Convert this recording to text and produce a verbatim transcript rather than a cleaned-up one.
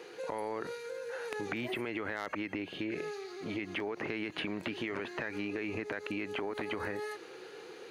और बीच में जो है आप ये देखिए ये जोत है, ये चिमटी की व्यवस्था की गई है ताकि ये जोत जो है